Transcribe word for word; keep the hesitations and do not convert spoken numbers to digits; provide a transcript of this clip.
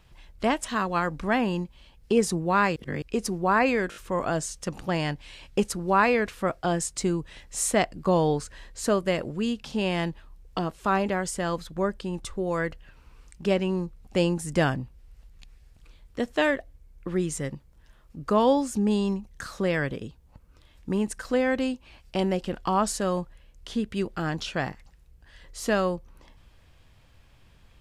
That's how our brain is wired. It's wired for us to plan. It's wired for us to set goals so that we can uh, find ourselves working toward getting things done. The third reason, goals mean clarity. Means clarity, and they can also keep you on track. So